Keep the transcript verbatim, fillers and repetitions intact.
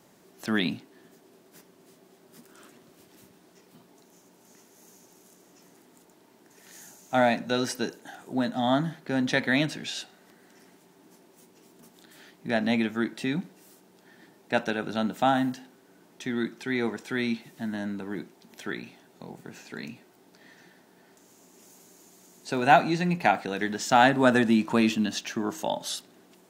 three. All right, those that went on, go ahead and check your answers. You got negative root two, got that it was undefined, two root three over three, and then the root three over three. So without using a calculator, decide whether the equation is true or false.